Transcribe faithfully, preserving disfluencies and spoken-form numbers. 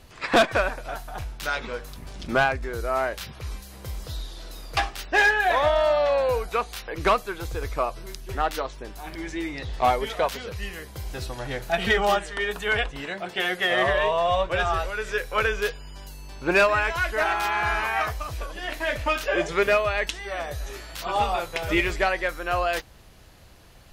Not good. Mad good, alright. Oh, just Gunther just hit a cup, not Justin. Uh, who's eating it? Alright, which cup is it? Dieter. This one right here. He wants me to do it. Dieter? Okay, okay, okay. Oh, what God. Is it? What is it? What is it? Vanilla extract! Yeah, it's vanilla extract. Oh, Dieter's gotta get vanilla extract.